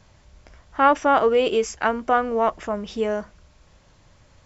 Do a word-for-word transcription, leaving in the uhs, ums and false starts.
how far away is Ampang Walk from here